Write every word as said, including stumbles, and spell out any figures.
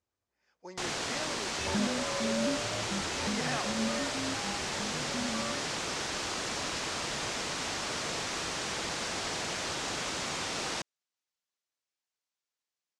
When you're dealing with people, you help.